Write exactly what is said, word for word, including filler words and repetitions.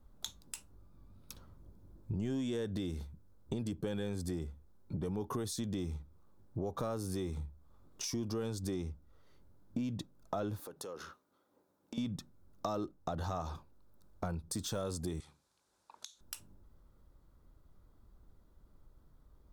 New Year Day, Independence Day, Democracy Day, Workers' Day, Children's Day, Eid al-Fitr, Eid al-Adha, and Teachers' Day.